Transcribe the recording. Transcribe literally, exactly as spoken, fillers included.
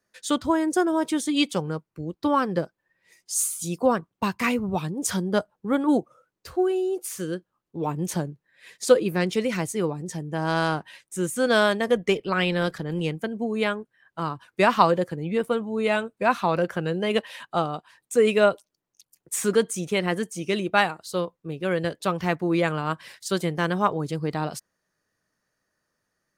所以拖延症的话就是一种呢不断的习惯把该完成的任务推迟完成，所以 eventually 还是有完成的，只是呢那个 deadline 呢可能年份不一样啊，比较好的可能月份不一样，比较好的可能那个呃这一个吃个几天还是几个礼拜啊，所以每个人的状态不一样了啊。说简单的话我已经回答了。